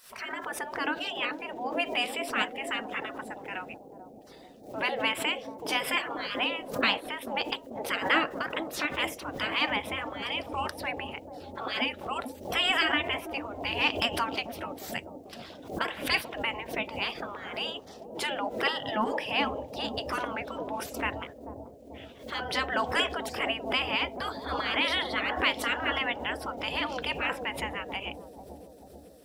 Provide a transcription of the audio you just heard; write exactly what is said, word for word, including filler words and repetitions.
खाना पसंद करोगे या फिर वो भी देसी स्वाद के साथ खाना पसंद करोगे? वेल well, वैसे जैसे हमारे स्पाइसेस में एक ज़्यादा और अच्छा टेस्ट होता है, वैसे हमारे फ्रूट्स में भी है। हमारे फ्रूट्स कई ज़्यादा टेस्टी होते हैं एक्सोटिक फ्रूट्स से। और फिफ्थ बेनिफिट है हमारे जो लोकल लोग हैं उनकी इकोनॉमी को बूस्ट करना। हम जब लोकल कुछ खरीदते हैं तो हमारे जो जान पहचान वाले वेंडर्स होते हैं उनके पास पैसे जाते हैं।